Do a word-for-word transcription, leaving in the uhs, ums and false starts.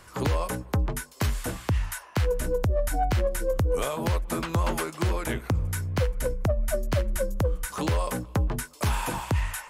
Хлоп. А вот и Новый годик. Хлоп.